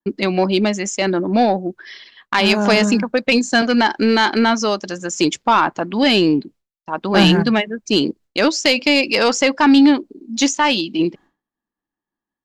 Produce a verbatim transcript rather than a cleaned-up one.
eu morri, mas esse ano eu não morro. Aí ah. foi assim que eu fui pensando na, na, nas outras, assim, tipo, ah, tá doendo, tá doendo, uhum. mas assim, eu sei que eu sei o caminho de saída, entendeu?